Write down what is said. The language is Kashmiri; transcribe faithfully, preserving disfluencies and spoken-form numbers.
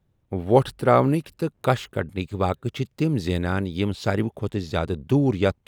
وۄٹھ ترٛاونٕکۍ تہٕ کَش کڑنٕکۍ واقعہٕ چھِ تِم زینان یِم ساروِی کھۄتہٕ زِیٛادٕ دوٗر یا